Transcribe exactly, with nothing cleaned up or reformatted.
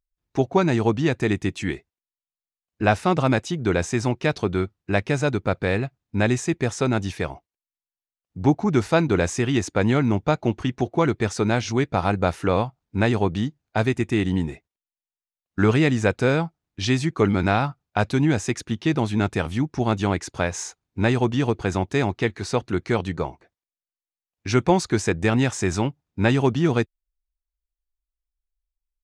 Pourquoi Nairobi a-t-elle été tuée? La fin dramatique de la saison quatre de La Casa de Papel n'a laissé personne indifférent. Beaucoup de fans de la série espagnole n'ont pas compris pourquoi le personnage joué par Alba Flor, Nairobi, avait été éliminé. Le réalisateur, Jesús Colmenar, a tenu à s'expliquer dans une interview pour Indian Express. Nairobi représentait en quelque sorte le cœur du gang. Je pense que cette dernière saison, Nairobi aurait